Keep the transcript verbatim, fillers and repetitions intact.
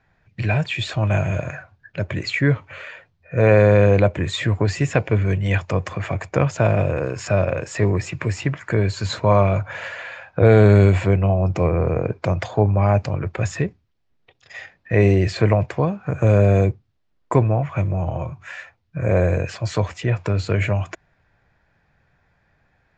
Et là, tu sens la, la blessure. Euh, la blessure aussi, ça peut venir d'autres facteurs. Ça, ça, c'est aussi possible que ce soit euh, venant de- d'un trauma dans le passé. Et selon toi, euh, comment vraiment euh, s'en sortir de ce genre